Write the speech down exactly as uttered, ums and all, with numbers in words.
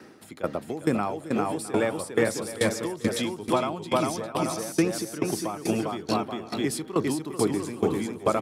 Da Bovenal, Bovenal, você leva peças, peças de tipo para onde quiser, sem se preocupar com o peso. Esse produto foi desenvolvido para